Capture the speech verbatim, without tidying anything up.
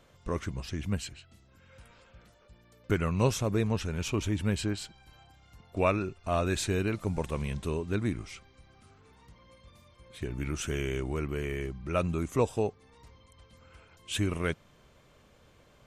próximos seis meses. Pero no sabemos en esos seis meses cuál ha de ser el comportamiento del virus. Si el virus se vuelve blando y flojo, si re